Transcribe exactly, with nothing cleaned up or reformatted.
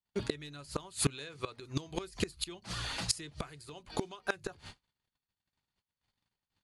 et menaçant soulève de nombreuses questions. C'est par exemple comment interpréter